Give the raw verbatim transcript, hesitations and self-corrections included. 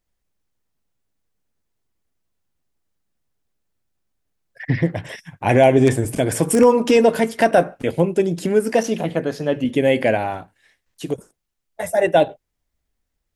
あるあるですね。なんか卒論系の書き方って本当に気難しい書き方しないといけないから、結構、失敗された。